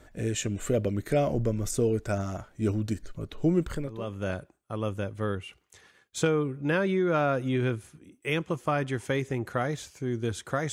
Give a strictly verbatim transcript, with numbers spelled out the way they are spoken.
שמופיע במקרא או במסורת היהודית. זאת אומרת, הוא מבחינתו. I love that. I love that verse. So now you uh, you have amplified your faith in Christ through this Christ